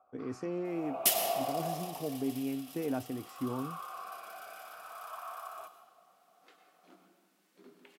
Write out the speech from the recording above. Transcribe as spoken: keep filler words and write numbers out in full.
ese, digamos, ese inconveniente de la selección